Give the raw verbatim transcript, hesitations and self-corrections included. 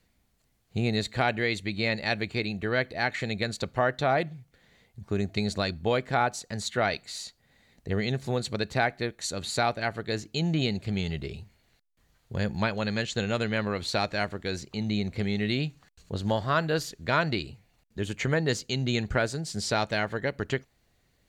He and his cadres began advocating direct action against apartheid, including things like boycotts and strikes. They were influenced by the tactics of South Africa's Indian community. We might want to mention that another member of South Africa's Indian community was Mohandas Gandhi. There's a tremendous Indian presence in South Africa, particularly